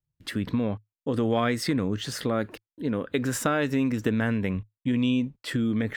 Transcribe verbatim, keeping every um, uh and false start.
tweet more. Otherwise, you know, it's just like, you know, exercising is demanding. You need to make